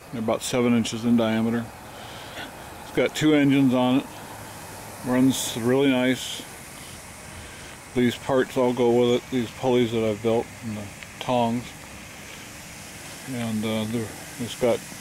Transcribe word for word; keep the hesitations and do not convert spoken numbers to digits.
They're about seven inches in diameter. It's got two engines on it. Runs really nice. These parts all go with it. These pulleys that I've built and the tongs. And uh, it's got